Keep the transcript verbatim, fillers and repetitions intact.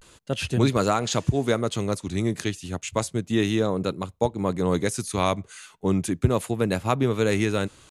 Das stimmt. Muss ich mal sagen, Chapeau, wir haben das schon ganz gut hingekriegt. Ich habe Spaß mit dir hier und das macht Bock, immer neue Gäste zu haben. Und ich bin auch froh, wenn der Fabi mal wieder hier sein